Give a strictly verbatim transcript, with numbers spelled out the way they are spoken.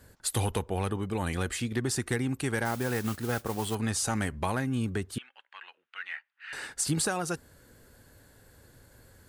Z tohoto pohledu by bylo nejlepší, kdyby si kelímky vyráběly jednotlivé provozovny samy. Balení by tím odpadlo úplně. S tím se ale zatím